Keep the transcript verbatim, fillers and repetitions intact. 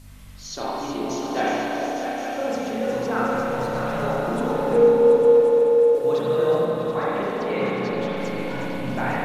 少一点期待。这个情节走下，我无所谓。我是何荣，穿越世界，解世界，明白。